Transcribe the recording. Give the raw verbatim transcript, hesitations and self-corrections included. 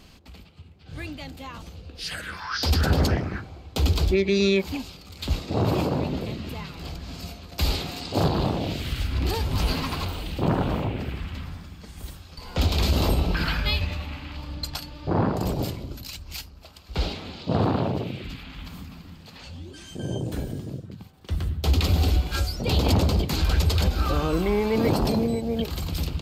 Bring them down. Shadows traveling.ดีๆ